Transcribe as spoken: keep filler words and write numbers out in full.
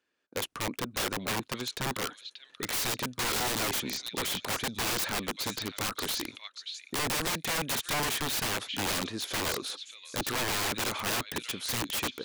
as prompted by the warmth of his temper, excited by emulations, or supported by his habits of hypocrisy. He endeavored to distinguish himself beyond his fellows, and to arrive at a higher pitch of saintship